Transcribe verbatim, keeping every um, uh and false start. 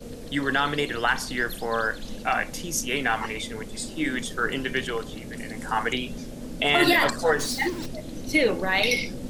You were nominated last year for a T C A nomination, which is huge for individual achievement in a comedy. And oh, yeah. of course, too, right?